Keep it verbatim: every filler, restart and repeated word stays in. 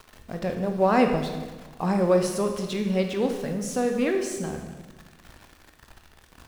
I don't know why, but I always thought that you had your things so very snug.